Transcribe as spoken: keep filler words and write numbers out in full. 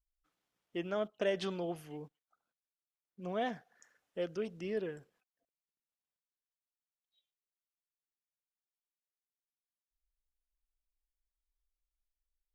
Ele não é prédio novo, não é? É doideira.